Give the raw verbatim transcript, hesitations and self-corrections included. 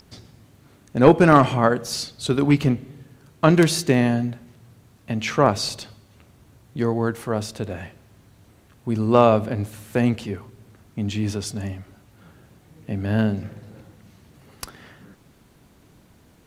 and open our hearts so that we can understand and trust your word for us today. We love and thank you in Jesus' name. Amen.